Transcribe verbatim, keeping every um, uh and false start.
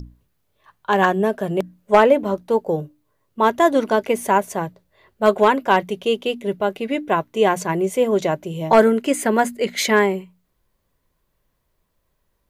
आराधना करने वाले भक्तों को माता दुर्गा के साथ साथ भगवान कार्तिकेय की कृपा की भी प्राप्ति आसानी से हो जाती है और उनकी समस्त इच्छाएं